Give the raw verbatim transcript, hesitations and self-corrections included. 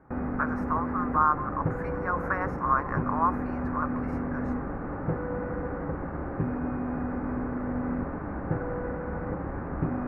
Arrestanten waarden op video festlein en ôffierd mei plysjebussen.